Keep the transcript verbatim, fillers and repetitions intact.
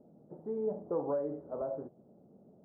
see the rates of estrogen